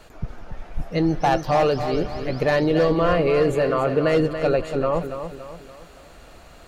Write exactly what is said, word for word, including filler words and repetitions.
In pathology, a granuloma is an organized collection of